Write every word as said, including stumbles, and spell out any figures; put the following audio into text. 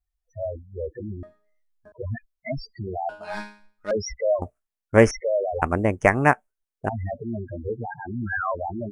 uh, về kinh nghiệm của ét quy lờ và Grayscale. Grayscale là làm bánh đen trắng đó. Đó, hai tính năng cần thiết là ảnh màu và ảnh